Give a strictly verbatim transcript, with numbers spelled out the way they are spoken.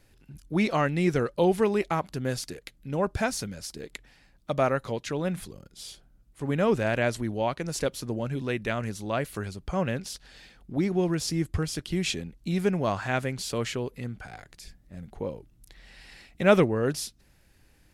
we are neither overly optimistic nor pessimistic about our cultural influence. For we know that as we walk in the steps of the one who laid down his life for his opponents, we will receive persecution even while having social impact." End quote. In other words,